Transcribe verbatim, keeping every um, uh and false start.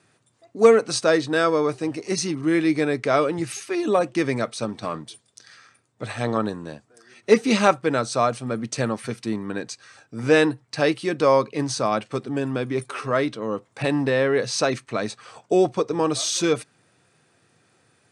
we're at the stage now where we're thinking, is he really going to go? And you feel like giving up sometimes. But hang on in there. If you have been outside for maybe ten or fifteen minutes, then take your dog inside, put them in maybe a crate or a penned area, a safe place, or put them on a surface.